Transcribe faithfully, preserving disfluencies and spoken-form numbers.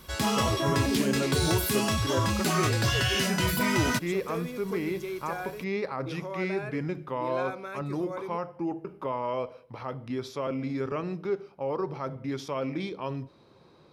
Channel को subscribe कर दें। इस वीडियो के अंत में आपके आज के दिन का अनोखा टोटका, भाग्यशाली रंग और भाग्यशाली अंक